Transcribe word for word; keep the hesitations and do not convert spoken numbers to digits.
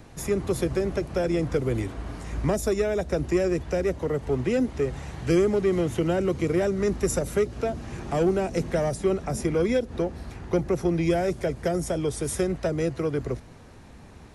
ciento setenta hectáreas a intervenir. Más allá de las cantidades de hectáreas correspondientes, debemos dimensionar lo que realmente se afecta a una excavación a cielo abierto con profundidades que alcanzan los sesenta metros de profundidad.